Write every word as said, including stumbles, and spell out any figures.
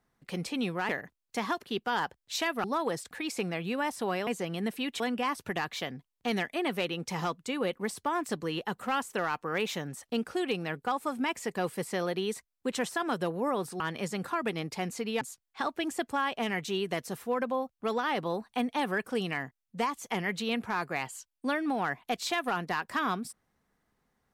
Continue right. To help keep up, Chevron lowest increasing their U S oil in the future and gas production, and they're innovating to help do it responsibly across their operations, including their Gulf of Mexico facilities, which are some of the world's lowest in carbon intensity, helping supply energy that's affordable, reliable, and ever cleaner. That's energy in progress. Learn more at chevron dot com.